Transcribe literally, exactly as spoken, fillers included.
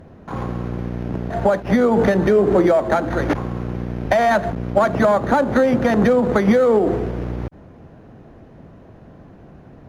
what you can do for your country. Ask what your country can do for you.